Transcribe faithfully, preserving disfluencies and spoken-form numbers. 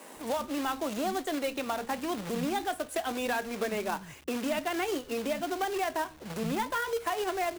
वो अपनी माँ को ये वचन दे के मारा था कि वो दुनिया का सबसे अमीर आदमी बनेगा, इंडिया का नहीं। इंडिया का तो बन गया था, दुनिया कहाँ दिखाई हमें अभी।